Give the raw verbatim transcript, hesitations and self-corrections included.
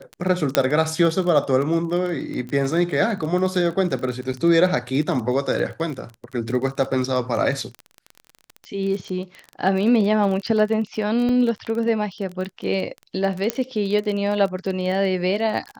resultar gracioso para todo el mundo y, y piensan y que, ah, ¿cómo no se dio cuenta? Pero si tú estuvieras aquí tampoco te darías cuenta, porque el truco está pensado para eso. Sí, sí. A mí me llama mucho la atención los trucos de magia porque las veces que yo he tenido la oportunidad de ver a,